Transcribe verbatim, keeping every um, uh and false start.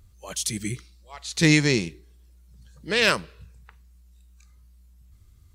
Watch T V. Watch T V. Ma'am.